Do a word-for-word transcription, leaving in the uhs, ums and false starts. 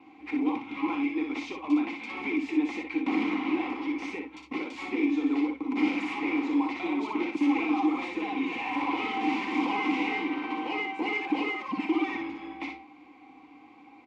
Man, it never shot a man. Face in a second. Like you said, blood stains on the weapon. Blood stains on my clothes. Blood stains on my studies.